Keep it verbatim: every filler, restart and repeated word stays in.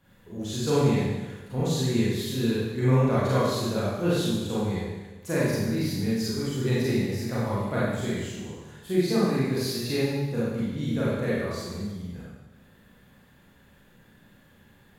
五十周年，同时也是云门舞蹈教室的二十五周年，在整个历史里面，指挥书店这一年是刚好一半的岁数，所以这样的一个时间的比例到底代表什么意义呢？